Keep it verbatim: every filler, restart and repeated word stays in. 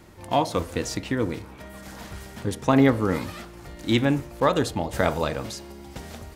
also fit securely. There's plenty of room, even for other small travel items.